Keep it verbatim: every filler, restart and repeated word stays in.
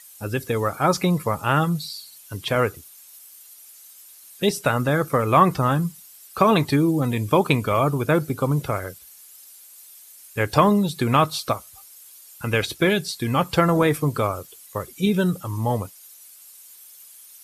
as if they were asking for alms and charity. They stand there for a long time, calling to and invoking God without becoming tired. Their tongues do not stop, and their spirits do not turn away from God for even a moment.